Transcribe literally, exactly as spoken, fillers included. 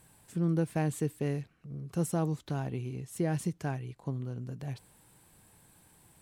Şunun da felsefe, tasavvuf tarihi, siyaset tarihi konularında ders